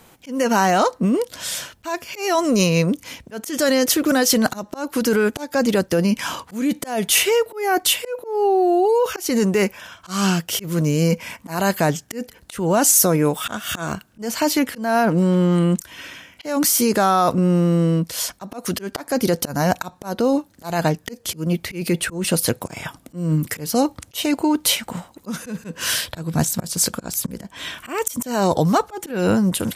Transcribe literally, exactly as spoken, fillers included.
힘내봐요. 응? 박혜영님, 며칠 전에 출근하시는 아빠 구두를 닦아드렸더니 우리 딸 최고야 최고 하시는데 아 기분이 날아갈 듯 좋았어요. 하하. 근데 사실 그날 음 혜영 씨가 음 아빠 구두를 닦아드렸잖아요. 아빠도 날아갈 듯 기분이 되게 좋으셨을 거예요. 음 그래서 최고 최고 라고 말씀하셨을 것 같습니다. 아 진짜 엄마 아빠들은 좀